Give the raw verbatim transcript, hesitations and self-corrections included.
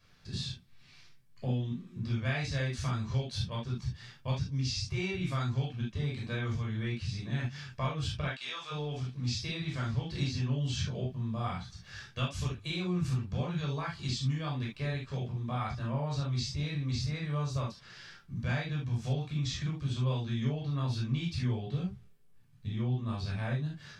om de wijsheid van God, wat het, wat het mysterie van God betekent. Dat hebben we vorige week gezien. Hè? Paulus sprak heel veel over het mysterie van God is in ons geopenbaard. Dat voor eeuwen verborgen lag, is nu aan de kerk geopenbaard. En wat was dat mysterie? Het mysterie was dat beide bevolkingsgroepen, zowel de Joden als de niet-Joden, de Joden als de heidenen,